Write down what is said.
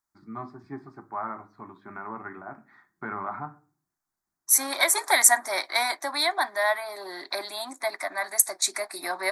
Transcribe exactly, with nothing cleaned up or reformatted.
No sé si eso se pueda solucionar o arreglar, pero ajá. Sí, es interesante. Eh, te voy a mandar el, el link del canal de esta chica que yo veo.